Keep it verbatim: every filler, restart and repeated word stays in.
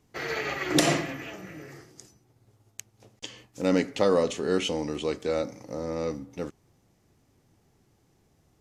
And I make tie rods for air cylinders like that. Uh, never